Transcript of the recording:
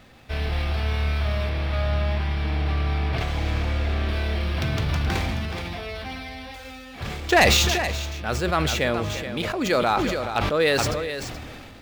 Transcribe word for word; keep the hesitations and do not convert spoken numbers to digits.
Cześć! Cześć. Nazywam się Michał Ziora, a to jest